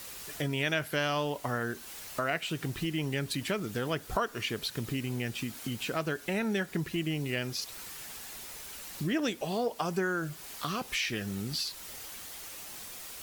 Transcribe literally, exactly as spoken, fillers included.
and the N F L are are actually competing against each other. They're like partnerships competing against each other, and they're competing against really all other options